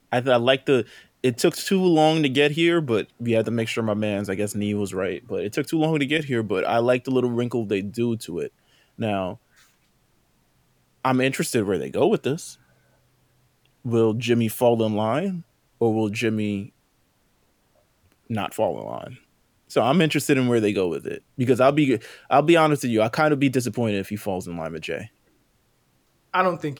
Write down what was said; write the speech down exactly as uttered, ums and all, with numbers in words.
I, I like the. It took too long to get here, but we had to make sure my man's. I guess Nee was right, but it took too long to get here. But I like the little wrinkle they do to it. Now, I'm interested where they go with this. Will Jimmy fall in line, or will Jimmy not fall in line? So I'm interested in where they go with it, because I'll be I'll be honest with you, I'll kind of be disappointed if he falls in line with Jay. I don't think